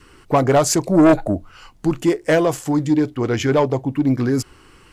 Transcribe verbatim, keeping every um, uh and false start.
com a Grácia Cuoco, porque ela foi diretora-geral da cultura inglesa